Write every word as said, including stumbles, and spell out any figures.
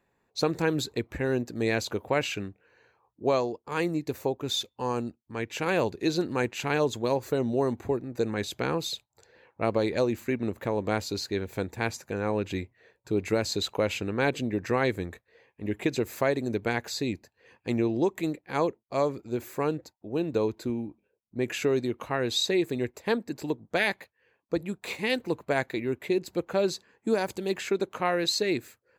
Sometimes a parent may ask a question, well, I need to focus on my child. Isn't my child's welfare more important than my spouse? Rabbi Eli Friedman of Calabasas gave a fantastic analogy to address this question. Imagine you're driving and your kids are fighting in the back seat and you're looking out of the front window to make sure that your car is safe and you're tempted to look back, but you can't look back at your kids because you have to make sure the car is safe.